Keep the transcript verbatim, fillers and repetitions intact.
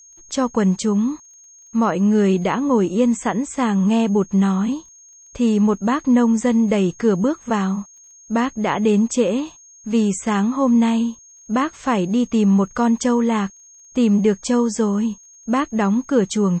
cho quần chúng. Mọi người đã ngồi yên sẵn sàng nghe Bụt nói. Thì một bác nông dân đẩy cửa bước vào. Bác đã đến trễ. Vì sáng hôm nay, bác phải đi tìm một con trâu lạc. Tìm được trâu rồi. Bác đóng cửa chuồng,